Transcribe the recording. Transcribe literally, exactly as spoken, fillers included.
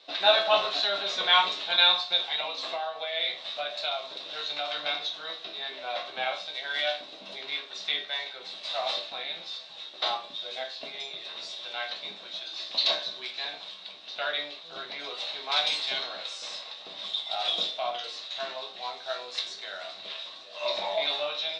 Another public service announcement. I know it's far away, but um, there's another men's group in uh, the Madison area. We meet at the State Bank of Cross Plains. Um, the next meeting is the nineteenth, which is next weekend. Starting a review of Humani Generis uh, with Father Carlos, Juan Carlos Esquerra. He's a theologian